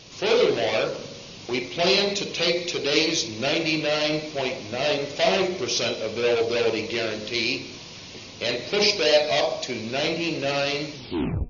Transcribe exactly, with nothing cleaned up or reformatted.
Furthermore, we plan to take today's ninety-nine point nine five percent availability guarantee and push that up to ninety-nine